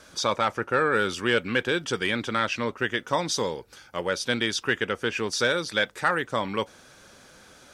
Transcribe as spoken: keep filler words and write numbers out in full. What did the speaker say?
South Africa is readmitted to the International Cricket Council. A West Indies cricket official says let CARICOM look